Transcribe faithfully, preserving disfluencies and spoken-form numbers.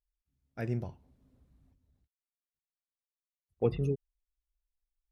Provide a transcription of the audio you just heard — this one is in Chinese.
爱丁堡。我听说